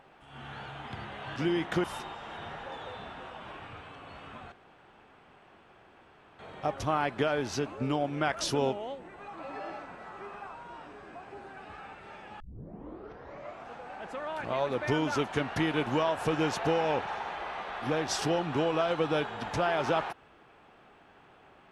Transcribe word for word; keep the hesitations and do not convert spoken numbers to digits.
Louis could up high goes it, Norm Maxwell. Oh, the Bulls have competed well for this ball. They swarmed all over the players up.